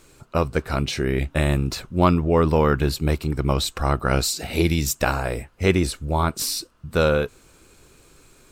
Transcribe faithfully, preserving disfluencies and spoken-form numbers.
of the country, and one warlord is making the most progress. Hades die. Hades wants the